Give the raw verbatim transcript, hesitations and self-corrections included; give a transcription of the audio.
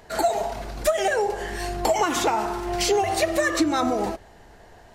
Cum? Păleu? Cum așa? Și noi ce facem, amu?